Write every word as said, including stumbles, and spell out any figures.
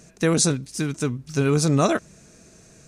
there was a the, the, there was another